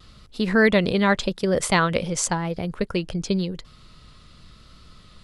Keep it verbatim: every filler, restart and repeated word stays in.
He heard an inarticulate sound at his side and quickly continued.